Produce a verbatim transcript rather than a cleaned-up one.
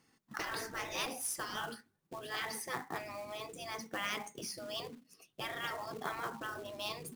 Els ballets sol posar-se en moments inesperats i sovint és rebut amb aplaudiments